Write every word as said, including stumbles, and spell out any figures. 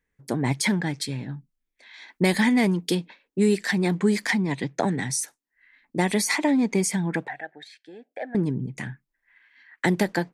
또 마찬가지예요. 내가 하나님께 유익하냐 무익하냐를 떠나서 나를 사랑의 대상으로 바라보시기 때문입니다. 안타깝게